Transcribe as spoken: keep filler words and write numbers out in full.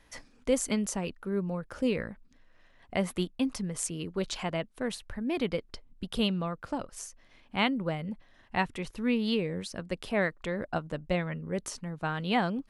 This insight grew more clear as the intimacy which had at first permitted it became more close, and when, after three years of the character of the Baron Ritzner von Jung,